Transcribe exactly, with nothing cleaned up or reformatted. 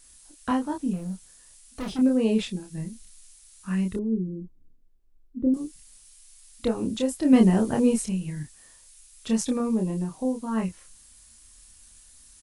I love you. The humiliation of it. I adore you. Don't, don't, just a minute, let me stay here. Just a moment and a whole life.